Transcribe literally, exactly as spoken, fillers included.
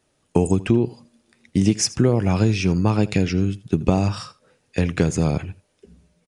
Au retour, il explore la région marécageuse de Bahr el Ghazal.